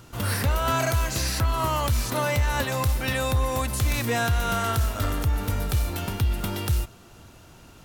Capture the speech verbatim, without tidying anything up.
Хорошо, что я люблю тебя.